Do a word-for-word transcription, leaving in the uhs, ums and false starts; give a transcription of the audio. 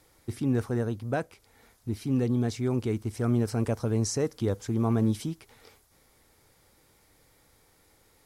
Le film de Frédéric Bach, le film d'animation qui a été fait en mille neuf cent quatre-vingt-sept, qui est absolument magnifique.